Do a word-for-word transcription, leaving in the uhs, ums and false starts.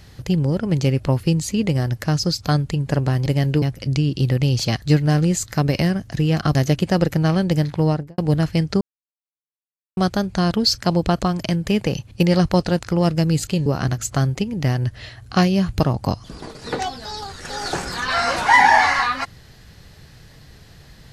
Timur menjadi provinsi dengan kasus stunting terbanyak dengan dua di Indonesia. Jurnalis K B R Ria Abdajak kita berkenalan dengan keluarga Bonaventura Kecamatan Tarus, Kabupaten N T T. Inilah potret keluarga miskin, dua anak stunting dan ayah perokok.